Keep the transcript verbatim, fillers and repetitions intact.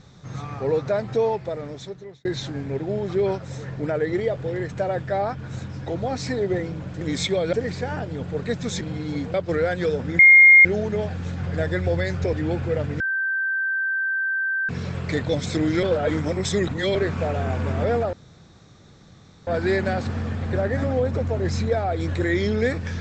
Por lo tanto, para nosotros es un orgullo, una alegría poder estar acá, como hace veintitrés años, porque esto se está por el año dos mil uno, en aquel momento, equivoco, era ministro, que construyó ahí unos señores para, para ver las ballenas, que en aquel momento parecía increíble.